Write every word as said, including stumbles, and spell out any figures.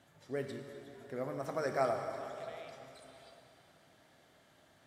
Reggie, que veamos una zapa de cara.